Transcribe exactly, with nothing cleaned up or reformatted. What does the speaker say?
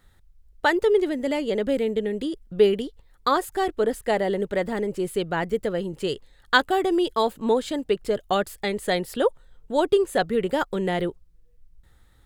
పంతొమ్మిది వందల ఎనభై రెండు నుండి బేడీ, ఆస్కార్ పురస్కారాలను ప్రదానం చేసే బాధ్యత వహించే academy of motion picture arts and సైన్సెస్లో voting సభ్యుడిగా ఉన్నారు.